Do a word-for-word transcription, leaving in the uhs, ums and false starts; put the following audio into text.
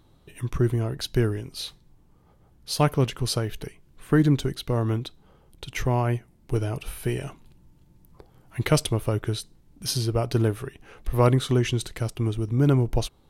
improving our experience. Psychological safety, freedom to experiment, to try without fear. And customer focus, this is about delivery, providing solutions to customers with minimal possible